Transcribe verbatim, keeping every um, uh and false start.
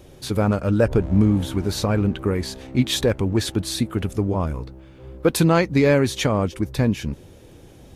savannah, a leopard moves with a silent grace, each step a whispered secret of the wild. But tonight the air is charged with tension.